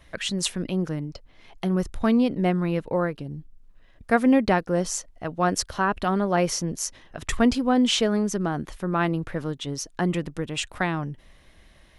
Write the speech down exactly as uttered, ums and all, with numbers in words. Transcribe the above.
instructions from England, and with poignant memory of Oregon. Governor Douglas at once clapped on a license of twenty-one shillings a month for mining privileges under the British Crown.